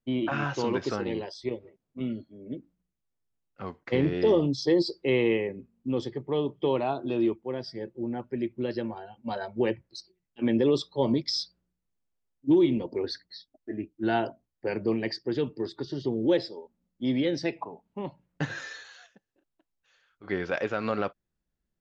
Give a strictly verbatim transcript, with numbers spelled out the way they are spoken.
y, y Ah, todo son lo de que se Sony. relacione. Ujú. Ok. Entonces, eh, no sé qué productora le dio por hacer una película llamada Madame Web, pues, también de los cómics. Uy, no, pero es que es una película, perdón la expresión, pero es que eso es un hueso y bien seco. Ok, esa, esa no la